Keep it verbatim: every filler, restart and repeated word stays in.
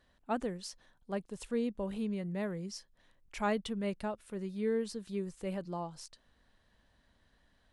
Others, like the three Bohemian Marys, tried to make up for the years of youth they had lost.